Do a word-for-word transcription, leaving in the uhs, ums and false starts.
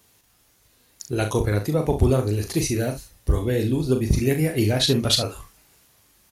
La Cooperativa Popular de Electricidad provee luz domiciliaria y gas envasado.